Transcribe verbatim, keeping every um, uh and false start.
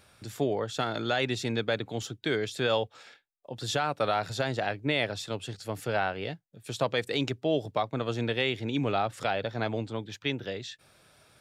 ervoor leiden ze in de, bij de constructeurs. Terwijl op de zaterdagen zijn ze eigenlijk nergens ten opzichte van Ferrari. Hè? Verstappen heeft één keer pole gepakt, maar dat was in de regen in Imola op vrijdag. En hij won toen ook de sprintrace.